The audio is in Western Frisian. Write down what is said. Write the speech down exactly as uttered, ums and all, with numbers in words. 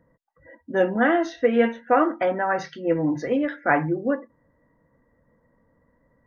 De moarnsfeart fan en nei Skiermûntseach foar hjoed.